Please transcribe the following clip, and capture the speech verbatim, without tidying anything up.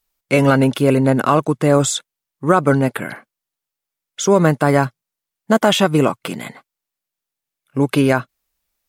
Englanninkielinen alkuteos Rubbernecker. Suomentaja Natasha Vilokkinen. Lukija